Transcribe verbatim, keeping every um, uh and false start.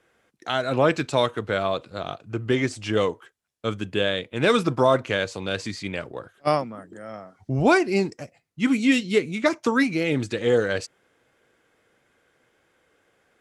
I'd like to talk about uh, the biggest joke of the day, and that was the broadcast on the S E C Network. Oh my God! What in you you you got three games to air?